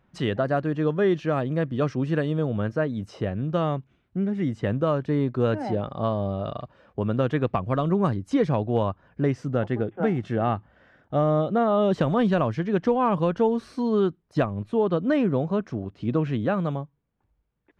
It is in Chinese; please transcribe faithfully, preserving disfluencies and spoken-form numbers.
且大家对这个位置啊应该比较熟悉了，因为我们在以前的应该是以前的这个讲呃我们的这个板块当中啊也介绍过类似的这个位置啊。呃那想问一下老师，这个周二和周四讲座的内容和主题都是一样的吗？